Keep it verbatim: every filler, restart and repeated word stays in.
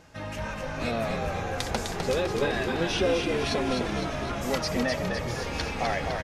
Uh, so that's that. Let me show you some of what's connected. All right, all right.